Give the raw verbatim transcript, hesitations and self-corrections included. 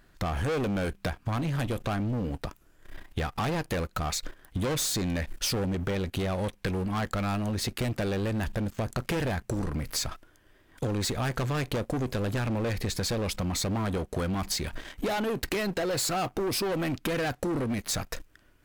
tai hölmöyttä, vaan ihan jotain muuta. Ja ajatelkaas, jos sinne Suomi-Belgia-otteluun aikanaan olisi kentälle lennähtänyt vaikka Keräkurmitsa. Olisi aika vaikea kuvitella Jarmo Lehtistä selostamassa maajoukkueen matsia. Ja nyt kentälle saapuu Suomen Keräkurmitsat.